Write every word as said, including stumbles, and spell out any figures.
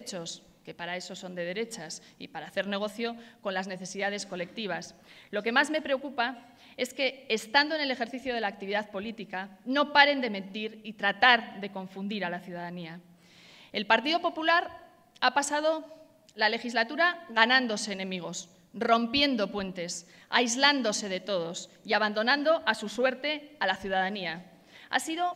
derechos, que para eso son de derechas y para hacer negocio, con las necesidades colectivas. Lo que más me preocupa es que, estando en el ejercicio de la actividad política, no paren de mentir y tratar de confundir a la ciudadanía. El Partido Popular ha pasado la legislatura ganándose enemigos, rompiendo puentes, aislándose de todos y abandonando a su suerte a la ciudadanía. Ha sido